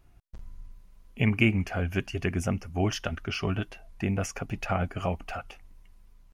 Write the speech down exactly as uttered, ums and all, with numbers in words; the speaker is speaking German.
Im Gegenteil wird ihr der gesamte Wohlstand geschuldet, den das Kapital geraubt hat.